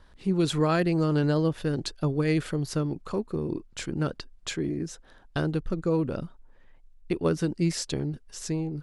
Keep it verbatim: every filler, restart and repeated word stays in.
He was riding on an elephant away from some cocoa nut trees and a pagoda. It was an Eastern scene.